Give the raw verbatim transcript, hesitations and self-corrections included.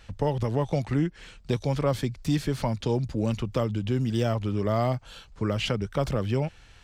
rapporte avoir conclu des contrats fictifs et fantômes pour un total de deux milliards de dollars pour l'achat de quatre avions